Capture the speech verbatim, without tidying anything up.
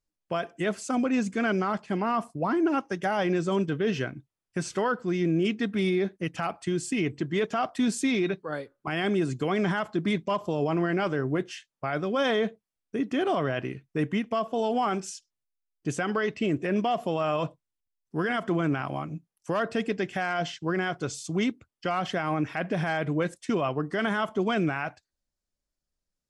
But if somebody is going to knock him off, why not the guy in his own division? Historically, you need to be a top two seed. To be a top two seed, right? Miami is going to have to beat Buffalo one way or another, which, by the way, they did already. They beat Buffalo once, December eighteenth in Buffalo. We're going to have to win that one. For our ticket to cash, we're going to have to sweep Josh Allen head-to-head with Tua. We're going to have to win that.